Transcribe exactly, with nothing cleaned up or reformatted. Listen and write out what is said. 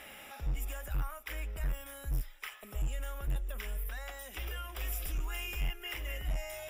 These girls are all fake diamonds, and now you know I got the real thing. You know it's two a m in L A.